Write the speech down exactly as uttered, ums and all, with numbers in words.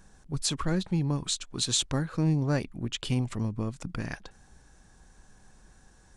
What surprised me most was a sparkling light which came from above the bat.